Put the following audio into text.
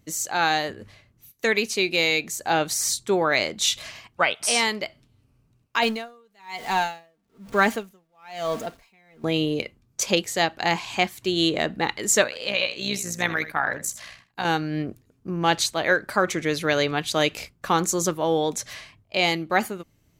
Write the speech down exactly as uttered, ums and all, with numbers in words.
uh, thirty-two gigs of storage. Right. And I know that uh, Breath of the Wild apparently takes up a hefty amount. So it uses memory cards, um, much like, or cartridges really, much like consoles of old. And Breath of the